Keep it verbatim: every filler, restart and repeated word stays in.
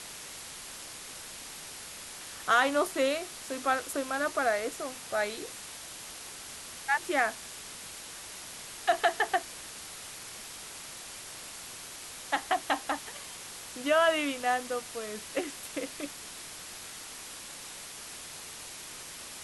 Ay, no sé. Soy, pa soy mala para eso. País. Francia. Yo adivinando, pues, este.